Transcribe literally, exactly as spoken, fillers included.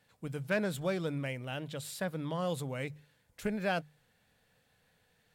With the Venezuelan mainland just seven miles away, Trinidad